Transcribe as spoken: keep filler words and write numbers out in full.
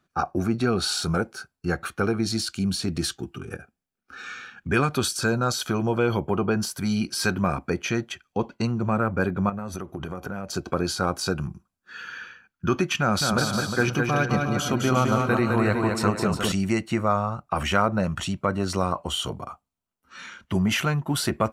a uviděl smrt, jak v televizi s kýmsi diskutuje. Byla to scéna z filmového podobenství Sedmá pečeť od Ingmara Bergmana z roku devatenáct set padesát sedm. Dotyčná smrt každopádně působila na Terryho jako celkem přívětivá a v žádném případě zlá osoba. Tu myšlenku si